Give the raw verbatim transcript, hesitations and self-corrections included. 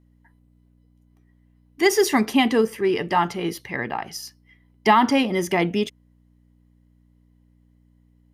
This is from Canto three of Dante's Paradise. Dante and his guide Beatrice